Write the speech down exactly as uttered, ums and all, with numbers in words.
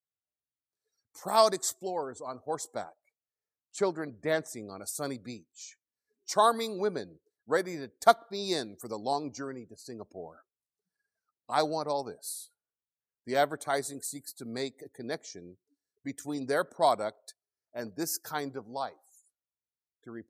Proud explorers on horseback, children dancing on a sunny beach, charming women ready to tuck me in for the long journey to Singapore. I want all this. The advertising seeks to make a connection between their product and this kind of life, to repeat